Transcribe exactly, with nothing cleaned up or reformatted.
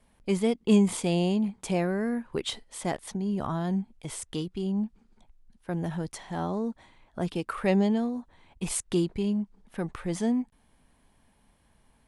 Is it insane terror which sets me on escaping from the hotel like a criminal escaping from prison?